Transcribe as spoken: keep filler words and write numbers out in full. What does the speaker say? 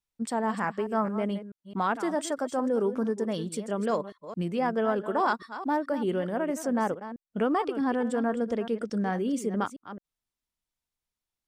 చాలా హ్యాపీగా ఉందని. మారుతి దర్శకత్వంలో రూపొందుతున్న ఈ చిత్రంలో నిధి అగర్వాల్ కూడా మరొక హీరోయిన్ గా నటిస్తున్నారు. రొమాంటిక్ హారర్ జోనర్ లో తెరకెక్కుతున్నది ఈ సినిమా.